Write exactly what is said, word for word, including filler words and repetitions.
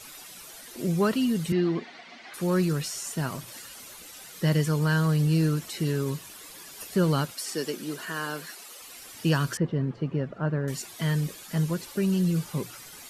what do you do for yourself that is allowing you to fill up so that you have the oxygen to give others? And, and what's bringing you hope?